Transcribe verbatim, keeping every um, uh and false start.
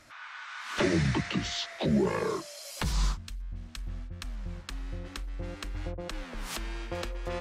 Empty Square.